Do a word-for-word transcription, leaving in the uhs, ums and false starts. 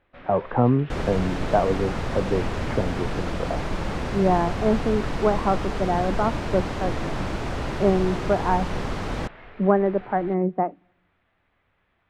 outcomes, and that was a, a big transition for us. Yeah, and I think what helped us get out of the box was partners. And for us, one of the partners that